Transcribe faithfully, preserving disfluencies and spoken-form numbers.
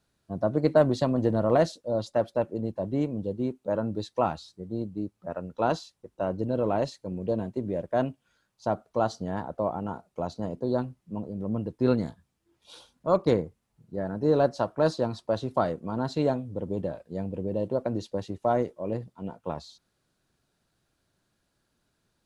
Nah, tapi kita bisa mengeneralize step-step ini tadi menjadi parent-based class. Jadi di parent class kita generalize, kemudian nanti biarkan subclass-nya atau anak kelasnya itu yang mengimplement detailnya. Oke, ya nanti lihat subclass yang specify. Mana sih yang berbeda? Yang berbeda itu akan dispecify oleh anak kelas.